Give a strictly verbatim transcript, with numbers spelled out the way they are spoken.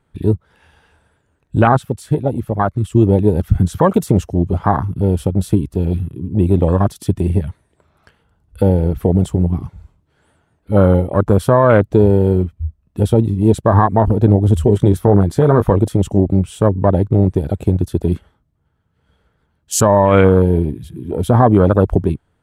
Lars fortæller i forretningsudvalget, at hans folketingsgruppe har øh, sådan set øh, nikket lodret til det her øh, formandshonorar. Øh, og da så, at øh, da så Jesper Hammer, den organisatoriske næstformand, taler med folketingsgruppen, så var der ikke nogen der, der kendte til det. Så, øh, så har vi jo allerede et problem.